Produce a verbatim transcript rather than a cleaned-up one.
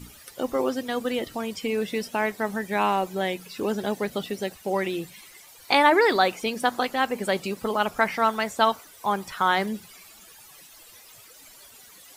Oprah was a nobody at twenty-two. She was fired from her job. Like, she wasn't Oprah until she was like forty. And I really like seeing stuff like that because I do put a lot of pressure on myself on time.